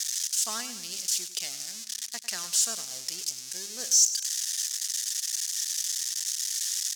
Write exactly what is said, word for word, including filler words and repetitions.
Find me, if you can, account Feraldi in the list.